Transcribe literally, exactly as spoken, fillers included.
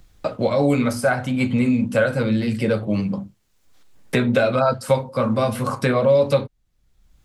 واول ما الساعه تيجي اتنين تلاتة بالليل كده كومبا، تبدا بقى تفكر بقى في اختياراتك.